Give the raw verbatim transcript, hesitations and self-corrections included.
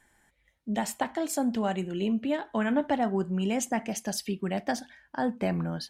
Destaca el santuari d'Olímpia, on han aparegut milers d'aquestes figuretes al Temnos.